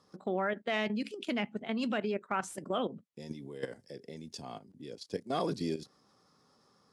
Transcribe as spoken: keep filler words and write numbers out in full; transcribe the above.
core, then you can connect with anybody across the globe. Anywhere, at any time. Yes, technology is